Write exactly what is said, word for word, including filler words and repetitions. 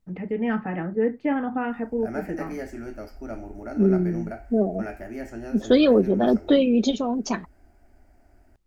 他就那样发展，我觉得这样的话还不如不知道。嗯，对，所以我觉得对于这种假